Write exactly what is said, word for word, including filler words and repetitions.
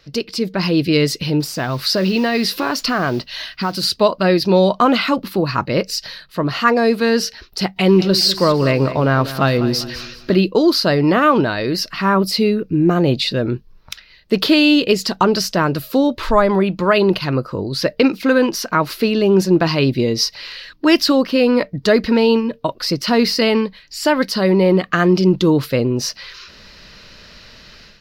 addictive behaviours himself, so he knows firsthand how to spot those more unhelpful habits, from hangovers to endless, endless scrolling, scrolling on our, on our phones. phones. But he also now knows how to manage them. The key is to understand the four primary brain chemicals that influence our feelings and behaviours. We're talking dopamine, oxytocin, serotonin and endorphins.